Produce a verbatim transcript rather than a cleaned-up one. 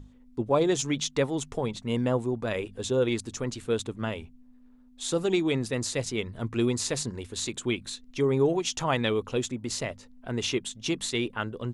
The whalers reached Devil's Point near Melville Bay as early as the twenty-first of May. Southerly winds then set in and blew incessantly for six weeks, during all which time they were closely beset, and the ships Gypsy and